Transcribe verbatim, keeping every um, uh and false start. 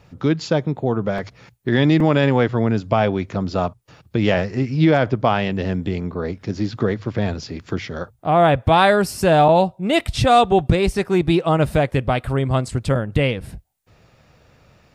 good second quarterback. You're going to need one anyway for when his bye week comes up. But yeah, you have to buy into him being great because he's great for fantasy for sure. All right, buy or sell. Nick Chubb will basically be unaffected by Kareem Hunt's return. Dave.